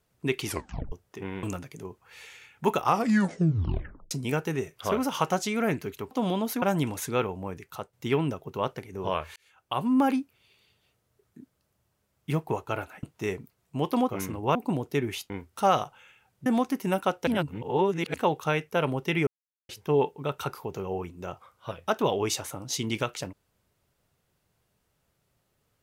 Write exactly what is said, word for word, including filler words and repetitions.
でキスって読んだんだけど、僕ああいう本苦手で、それこそ二十歳ぐらいの時とかものすごい腹にもすがる思いで買って読んだことはあったけど、はい、あんまりよくわからないって、もともとその悪くモテる人か、うん、でモテてなかったりなんかをでかを変えたらモテるような人が書くことが多いんだ、はい、あとはお医者さん心理学者の